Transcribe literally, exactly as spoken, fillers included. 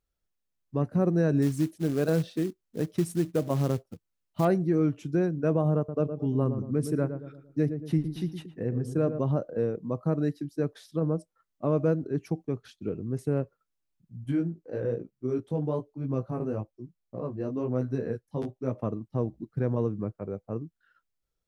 Makarnaya lezzetini veren şey e, kesinlikle baharatı. Hangi ölçüde ne baharatlar kullandın? Mesela ya kekik, e, mesela baha, e, makarnaya kimse yakıştıramaz ama ben e, çok yakıştırıyorum. Mesela dün e, böyle ton balıklı bir makarna yaptım. Tamam mı? Ya normalde e, tavuklu yapardım. Tavuklu kremalı bir makarna yapardım.